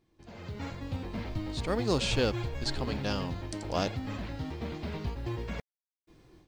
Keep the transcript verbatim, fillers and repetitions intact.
Storm Eagle's ship is coming down. What?